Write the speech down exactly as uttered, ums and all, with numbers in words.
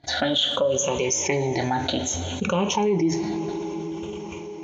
French coins that they're selling in the market. You can actually this